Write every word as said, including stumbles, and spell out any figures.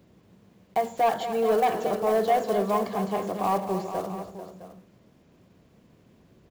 As such, we would like to apologize for the wrong context of our poster.